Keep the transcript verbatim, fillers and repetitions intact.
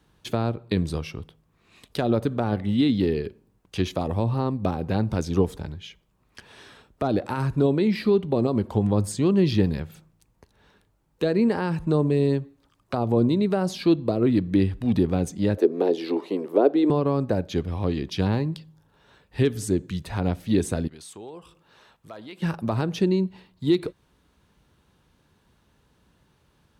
کشور امضا شد که البته بقیه کشورها هم بعداً پذیرفتنش. بله، عهدنامه‌ای شد با نام کنوانسیون ژنو. در این عهدنامه قوانینی وضع شد برای بهبود وضعیت مجروحین و بیماران در جبهه‌های جنگ، حفظ بی‌طرفی صلیب سرخ و یک و همچنین یک